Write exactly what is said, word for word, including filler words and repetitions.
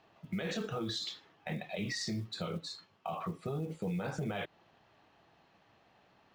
Metapost and asymptotes are preferred for mathematical